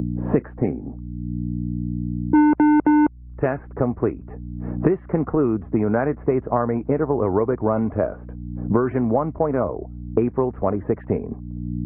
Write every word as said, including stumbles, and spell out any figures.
sixteen. Test complete. This concludes the United States Army Interval Aerobic Run Test, version one point oh, April twenty sixteen.